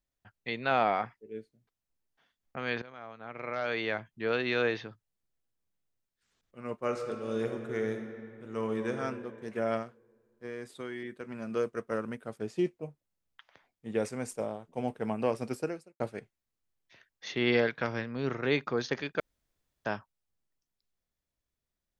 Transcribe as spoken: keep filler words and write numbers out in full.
Y nada, por eso. a mí eso me da una rabia. Yo odio eso. Bueno, parce, lo dejo que lo voy dejando, que ya eh, estoy terminando de preparar mi cafecito y ya se me está como quemando bastante. ¿A usted le gusta el café? Sí, el café es muy rico. ¿Este qué café está?